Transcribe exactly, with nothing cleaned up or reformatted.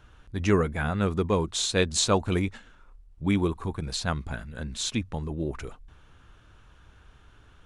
The juragan of the boat said sulkily, "We will cook in the sampan and sleep on the water."